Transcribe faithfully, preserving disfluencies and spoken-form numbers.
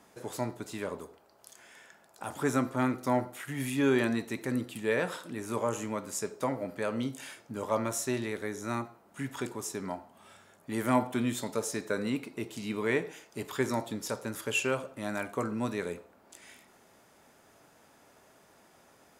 pour cent de petits verres d'eau. Après un printemps pluvieux et un été caniculaire, les orages du mois de septembre ont permis de ramasser les raisins plus précocement. Les vins obtenus sont assez tanniques, équilibrés et présentent une certaine fraîcheur et un alcool modéré.